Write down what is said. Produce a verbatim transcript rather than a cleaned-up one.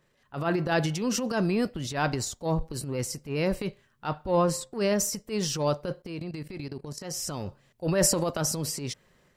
a validade de um julgamento de habeas corpus no S T F após o S T J ter indeferido concessão. Como essa votação seja